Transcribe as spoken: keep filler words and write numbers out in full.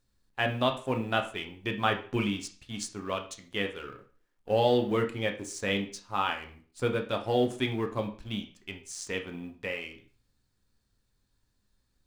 And not for nothing did my bullies piece the rod together, all working at the same time, so that the whole thing were complete in seven days.